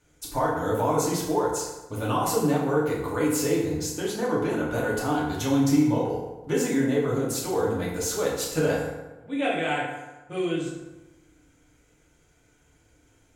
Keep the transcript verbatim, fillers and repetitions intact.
Partner of Odyssey Sports. With an awesome network and great savings, there's never been a better time to join T-Mobile. Visit your neighborhood store to make the switch today. We got a guy who is